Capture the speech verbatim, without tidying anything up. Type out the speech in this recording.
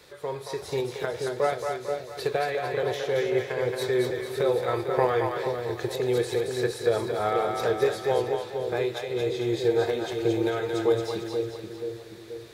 From City Ink Express. Today I'm going to show you how to fill and prime a continuous ink system. Um, so this one, H P is using the H P nine twenty.